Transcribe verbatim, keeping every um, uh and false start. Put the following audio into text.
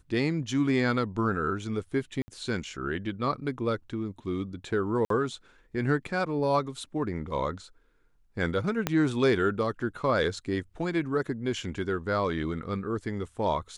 Dame Juliana Berners in the fifteenth century did not neglect to include the Terrors in her catalogue of sporting dogs, and a hundred years later Doctor Caius gave pointed recognition to their value in unearthing the fox